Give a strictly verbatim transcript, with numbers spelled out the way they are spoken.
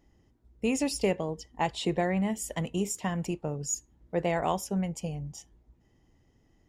These are stabled at Shoeburyness and East Ham depots, where they are also maintained.